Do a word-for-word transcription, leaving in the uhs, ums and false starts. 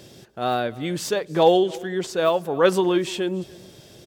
Uh, if you set goals for yourself, a resolution